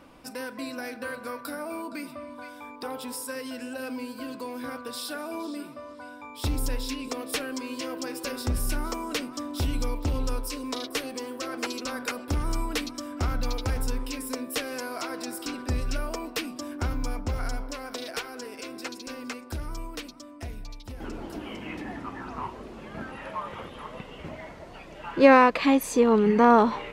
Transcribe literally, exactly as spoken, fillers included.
That be like Dirk on Kobe. Don't you say you love me, you gon' have to show me. She say she gon' turn me on PlayStation Sony. She gon' pull up to my crib and ride me like a pony. I don't like to kiss and tell, I just keep it low key. I'm a buy a private island and just name it Coney. Ay, yeah. 又要开启我们的